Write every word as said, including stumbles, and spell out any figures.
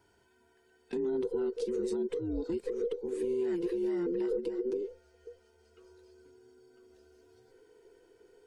Un endroit qui vous entoure et que vous trouvez agréable à regarder.